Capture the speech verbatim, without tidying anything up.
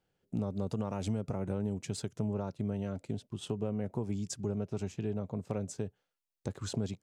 Na, na to narážíme pravidelně, určitě se k tomu vrátíme nějakým způsobem jako víc, budeme to řešit i na konferenci. Tak už jsme říkali,